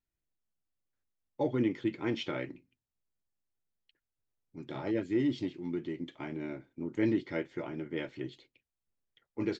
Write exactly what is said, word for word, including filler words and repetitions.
auch in den Krieg einsteigen. Und daher sehe ich nicht unbedingt eine Notwendigkeit für eine Wehrpflicht. Und es